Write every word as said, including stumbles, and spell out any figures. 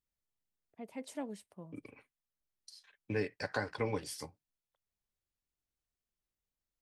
빨리 탈출하고 싶어. 근데 약간 그런 거 있어.